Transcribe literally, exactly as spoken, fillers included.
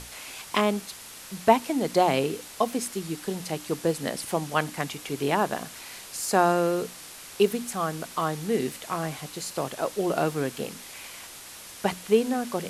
And back in the day, obviously you couldn't take your business from one country to the other. So every time I moved, I had to start all over again. But then I got